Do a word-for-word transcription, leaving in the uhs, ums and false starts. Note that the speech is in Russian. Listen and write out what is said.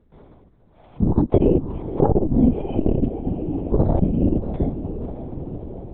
смотреть бесплатный фильм алита